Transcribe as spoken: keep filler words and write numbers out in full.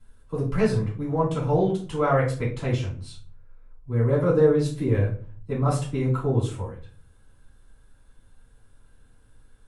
For the present, we want to hold to our expectations. Wherever there is fear, there must be a cause for it.